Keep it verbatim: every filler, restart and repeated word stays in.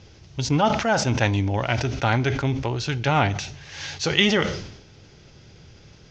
was not present anymore at the time the composer died. So either